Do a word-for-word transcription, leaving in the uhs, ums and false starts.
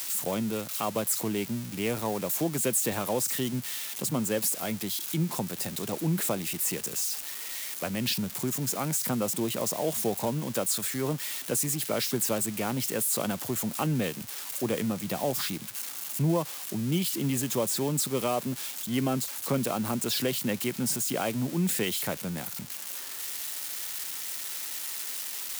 Freunde, Arbeitskollegen, Lehrer oder Vorgesetzte herauskriegen, dass man selbst eigentlich inkompetent oder unqualifiziert ist. Bei Menschen mit Prüfungsangst kann das durchaus auch vorkommen und dazu führen, dass sie sich beispielsweise gar nicht erst zu einer Prüfung anmelden oder immer wieder aufschieben. Nur um nicht in die Situation zu geraten, jemand könnte anhand des schlechten Ergebnisses die eigene Unfähigkeit bemerken.